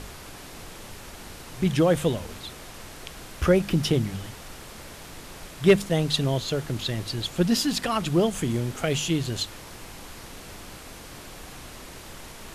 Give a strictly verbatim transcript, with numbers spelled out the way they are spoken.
Be joyful always. Pray continually. Give thanks in all circumstances, for this is God's will for you in Christ Jesus.